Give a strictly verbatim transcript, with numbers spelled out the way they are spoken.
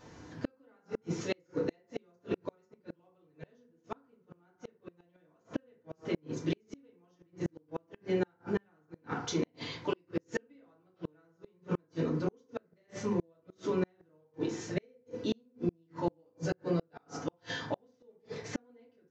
Kako razviti svest kod dece i ostalih korisnika globalne mreže da svaka informacija koju na njoj ostave postaje neizbrisiva i može biti zloupotrebljena na razne načine? Koliko je Srbija odmakla u razvoju informacionog društva, gde smo u odnosu na Evropu i svet i njihovo zakonodavstvo? Ovo su samo neke od